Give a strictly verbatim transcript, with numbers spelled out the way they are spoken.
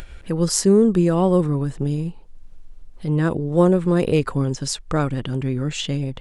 It will soon be all over with me, and not one of my acorns has sprouted under your shade.